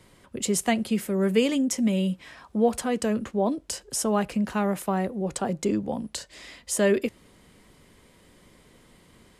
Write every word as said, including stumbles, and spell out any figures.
which is thank you for revealing to me what I don't want so I can clarify what I do want. So if